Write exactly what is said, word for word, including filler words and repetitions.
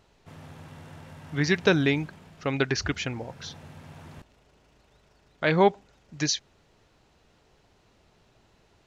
Visit the link from the description box. I hope this